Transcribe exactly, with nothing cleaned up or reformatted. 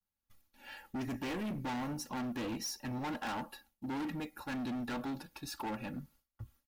With Barry Bonds on base and one out, Lloyd McClendon doubled to score him.